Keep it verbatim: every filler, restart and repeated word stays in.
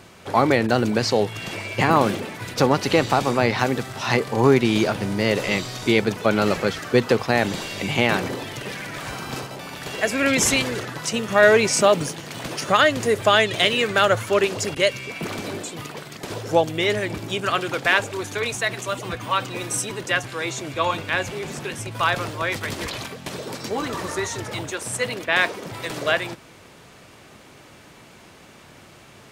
armor and another missile down. So once again, five oh five having the priority of the mid and be able to put another push with the clam in hand. As we're going to be seeing team priority subs trying to find any amount of footing to get well mid and even under their basket with thirty seconds left on the clock. You can see the desperation going as we're just going to see five oh five right here holding positions and just sitting back and letting